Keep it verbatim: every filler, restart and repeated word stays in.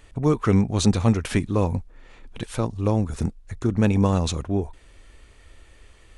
The workroom wasn't a hundred feet long, but it felt longer than a good many miles I'd walked.